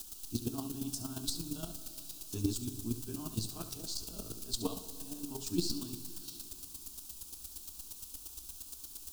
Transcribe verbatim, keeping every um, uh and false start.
He's been on many times, and uh, the thing is, we've, we've been on his podcast uh, as well. And most recently,